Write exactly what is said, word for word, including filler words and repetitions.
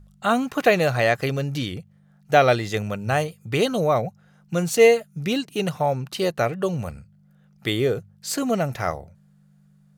आं फोथायनो हायाखैमोन दि दालालिजों मोन्नाय बे न'आव मोनसे बिल्ट-इन ह'म थिएटार दंमोन। बेयो सोमोनांथाव!